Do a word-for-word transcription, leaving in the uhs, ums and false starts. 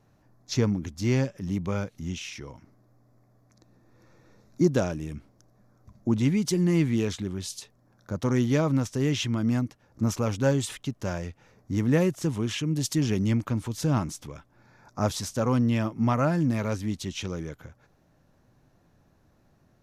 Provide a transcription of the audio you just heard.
чем где-либо еще. И далее. Удивительная вежливость, которой я в настоящий момент наслаждаюсь в Китае, является высшим достижением конфуцианства, а всестороннее моральное развитие человека